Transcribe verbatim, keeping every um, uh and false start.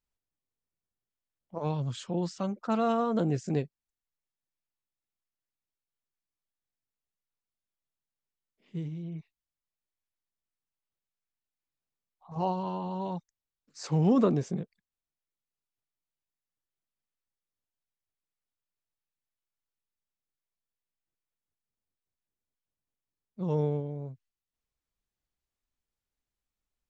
ああ、もう小さんからなんですね。へえ。ああ、そうなんですね。おお。